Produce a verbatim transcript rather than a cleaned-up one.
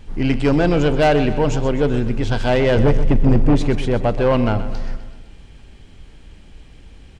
Ηλικιωμένο ζευγάρι λοιπόν σε χωριό της Δυτικής Αχαΐας δέχτηκε την επίσκεψη απατεώνα